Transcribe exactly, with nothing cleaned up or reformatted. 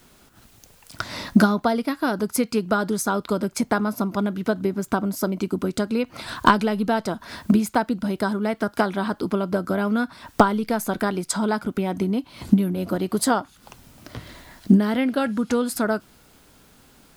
गाउँपालिकाका अध्यक्ष टेकबहादुर साउदको अध्यक्षतामा सम्पन्न विपद व्यवस्थापन समितिको बैठकले आगलागीबाट विस्थापित भएकाहरूलाई तत्काल राहत उपलब्ध गराउन पालिका सरकारले छ लाख रुपियाँ दिने निर्णय गरेको छ। नारायणगढ बुटोल सडक